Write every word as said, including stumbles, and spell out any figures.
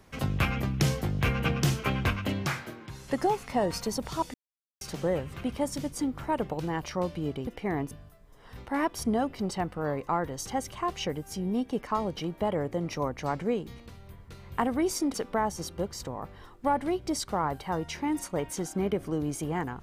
The Gulf Coast is a popular place to live because of its incredible natural beauty appearance. Perhaps no contemporary artist has captured its unique ecology better than George Rodrigue. At a recent at Brazos bookstore, Rodrigue described how he translates his native Louisiana